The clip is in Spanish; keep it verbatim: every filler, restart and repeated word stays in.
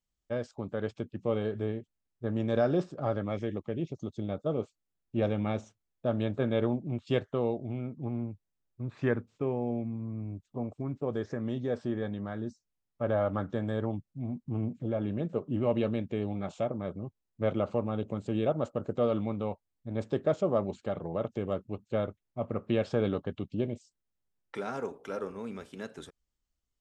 es juntar este tipo de, de, de minerales, además de lo que dices, los enlatados. Y además también tener un, un cierto, un, un, un cierto mm, conjunto de semillas y de animales para mantener un, un- un- el alimento. Y obviamente unas armas, ¿no? Ver la forma de conseguir armas, porque todo el mundo, en este caso, va a buscar robarte, va a buscar apropiarse de lo que tú tienes. Claro, claro, ¿no? Imagínate, o sea.